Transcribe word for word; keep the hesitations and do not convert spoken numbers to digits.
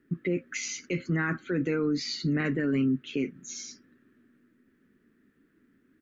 Olympics if not for those meddling kids.